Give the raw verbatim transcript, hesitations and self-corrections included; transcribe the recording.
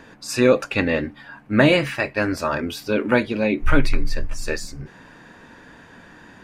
Cytokinin may affect enzymes that regulate protein synthesis.